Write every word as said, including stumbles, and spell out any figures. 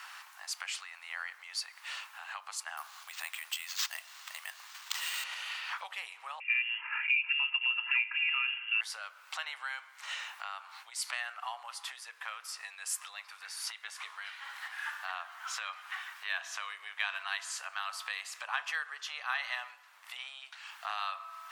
especially in the area of music. Uh, help us now. We thank you in Jesus' name. Amen. Okay, well, there's uh, plenty of room. Um, we span almost two zip codes in this the length of this Seabiscuit room. Uh, so, yeah, so we, we've got a nice amount of space. But I'm Jared Ritchie. I am the... Uh,